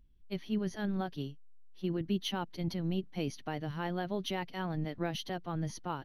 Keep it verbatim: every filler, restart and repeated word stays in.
If he was unlucky, he would be chopped into meat paste by the high-level Jack Allen that rushed up on the spot.